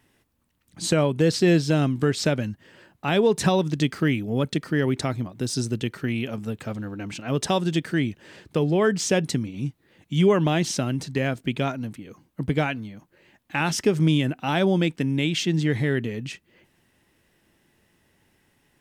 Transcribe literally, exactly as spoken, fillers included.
So this is um, verse seven. I will tell of the decree. Well, what decree are we talking about? This is the decree of the covenant of redemption. I will tell of the decree. The Lord said to me, you are my son, today I have begotten of you, or begotten you. Ask of me, and I will make the nations your heritage,